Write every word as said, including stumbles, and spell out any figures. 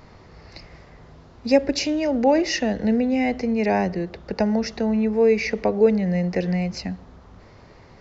я починил больше но меня это не радует потому что у него еще погоня на интернете